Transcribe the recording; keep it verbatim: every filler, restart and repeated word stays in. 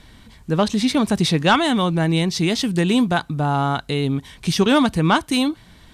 דבר שלישי שמצאתי שגם היה מאוד מעניין, שיש הבדלים בכישורים המתמטיים